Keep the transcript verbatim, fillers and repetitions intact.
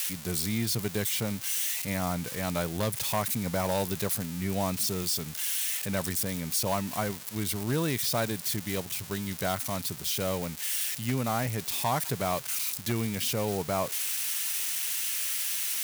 disease of addiction, and and I love talking about all the different nuances and and everything. And so I'm I was really excited to be able to bring you back onto the show. And you and I had talked about doing a show about